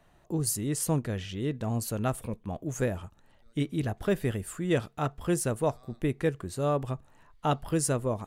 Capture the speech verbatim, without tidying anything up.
osé s'engager dans un affrontement ouvert et il a préféré fuir après avoir coupé quelques arbres, après avoir